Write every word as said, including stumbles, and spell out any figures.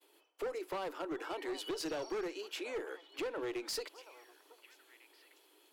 forty-five hundred hunters visit Alberta each year, generating six...